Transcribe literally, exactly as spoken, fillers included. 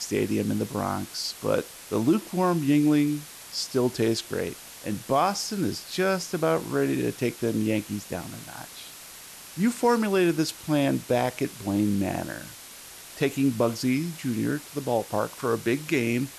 Stadium in the Bronx, but the lukewarm Yuengling still tastes great, and Boston is just about ready to take them Yankees down a notch. You formulated this plan back at Blaine Manor, taking Bugsy Junior to the ballpark for a big game